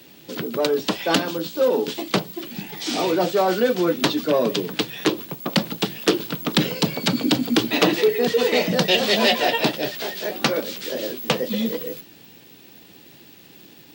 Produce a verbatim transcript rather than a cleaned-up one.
By the time or so. I was, that's why I was living with in Chicago.